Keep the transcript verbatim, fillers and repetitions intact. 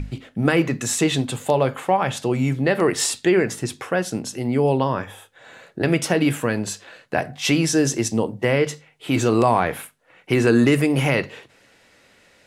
made a decision to follow Christ, or you've never experienced his presence in your life, let me tell you, friends, that Jesus is not dead, he's alive. He's a living head.